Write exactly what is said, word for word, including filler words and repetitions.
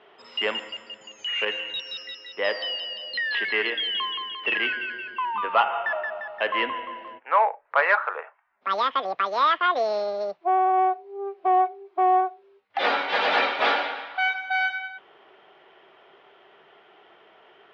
семь, шесть, пять, четыре, три, два, один. Ну, поехали. Поехали, поехали.